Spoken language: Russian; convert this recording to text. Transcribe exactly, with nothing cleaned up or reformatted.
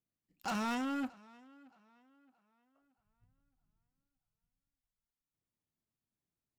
А?